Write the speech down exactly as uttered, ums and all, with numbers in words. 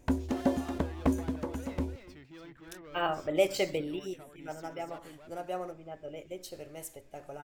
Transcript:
Ah, Lecce è bellissima, non abbiamo, non abbiamo nominato Le- Lecce, per me è spettacolare.